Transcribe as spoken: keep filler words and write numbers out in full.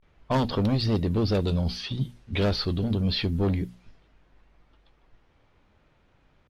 Entre au musée des Beaux-Arts de Nancy grâce aux dons de Monsieur Beaulieu.